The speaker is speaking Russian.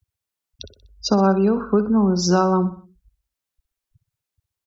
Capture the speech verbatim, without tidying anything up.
Соловьев выгнал из зала.